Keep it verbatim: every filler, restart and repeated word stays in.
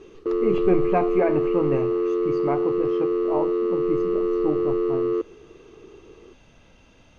Ich bin platt wie eine Flunder, stieß Markus erschöpft aus und ließ sich aufs Sofa fallen.